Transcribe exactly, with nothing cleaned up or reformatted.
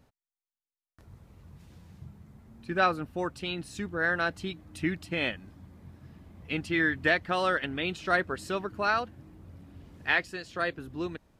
two thousand fourteen Super Aeronautique two ten. Interior deck color and main stripe are silver cloud. Accent stripe is blue.